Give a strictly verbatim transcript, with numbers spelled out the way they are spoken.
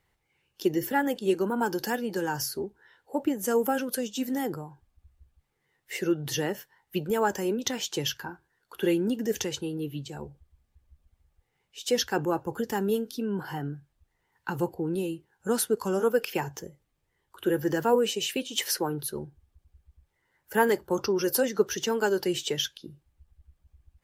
Kiedy Franek i jego mama dotarli do lasu, chłopiec zauważył coś dziwnego. Wśród drzew widniała tajemnicza ścieżka, której nigdy wcześniej nie widział. Ścieżka była pokryta miękkim mchem, a wokół niej rosły kolorowe kwiaty, które wydawały się świecić w słońcu. Franek poczuł, że coś go przyciąga do tej ścieżki.